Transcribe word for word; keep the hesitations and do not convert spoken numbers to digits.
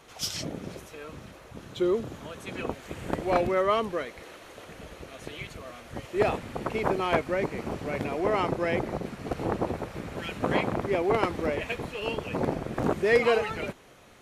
Two. Two? Only two people can see brake. Well, we're on brake. Oh, so you two are on brake. Yeah, Keith and I are braking right now. We're on brake. We're on brake? Yeah, we're on brake. Absolutely. There you go.